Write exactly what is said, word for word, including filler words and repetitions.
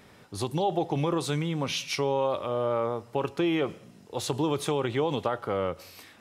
З одного боку, ми розуміємо, що е, порти, особливо цього регіону, так, е,